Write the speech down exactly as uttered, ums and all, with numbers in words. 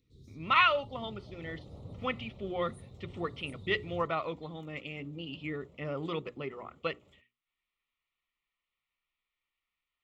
my Oklahoma Sooners twenty-four to fourteen. A bit more about Oklahoma and me here a little bit later on. But